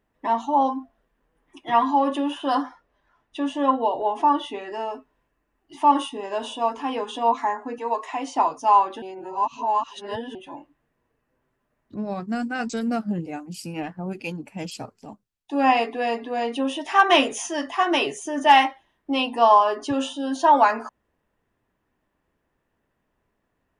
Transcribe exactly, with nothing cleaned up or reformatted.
然后然后就是就是我我放学的放学的时候，他有时候还会给我开小灶，就然后真的是那种。哇，那那真的很良心哎，还会给你开小灶。对对对，就是他每次他每次在那个就是上完课